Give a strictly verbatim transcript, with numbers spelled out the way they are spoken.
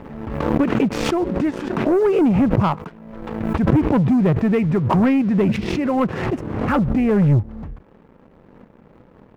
But it's so dis. Only in hip hop do people do that. Do they degrade? Do they shit on? It's, how dare you?